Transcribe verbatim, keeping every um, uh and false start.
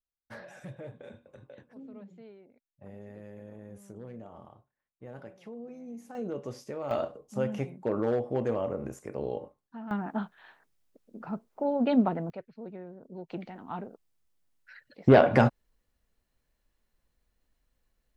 恐ろしい感じでした。うえー、すごいん。な。いや、なんかそうです教員ね。サイドとしては、それは結うん。構朗報ではあるんですけど、はい。あ、学校現場でも結構そういう動きみたいなのがあるんでいや、すか？学